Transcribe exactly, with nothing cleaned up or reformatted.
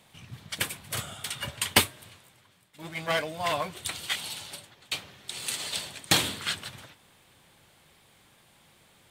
Moving right along.